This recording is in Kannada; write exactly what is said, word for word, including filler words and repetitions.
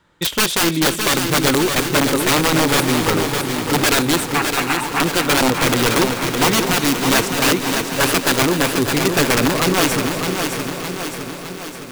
ಮಿಶ್ರ ಶೈಲಿಯ ಸ್ಪರ್ಧೆಗಳು ಅತ್ಯಂತ ಸಾಮಾನ್ಯವಾಗಿರುತ್ತವೆ. ಇದರಲ್ಲಿ ಅಂಕಗಳನ್ನು ಪಡೆಯಲು ವಿವಿಧ ರೀತಿಯ ಸ್ಟ್ರೈಕ್, ಎಸೆತಗಳು ಮತ್ತು ಹಿಡಿತಗಳನ್ನು ಅನ್ವಯಿಸಬಹುದು.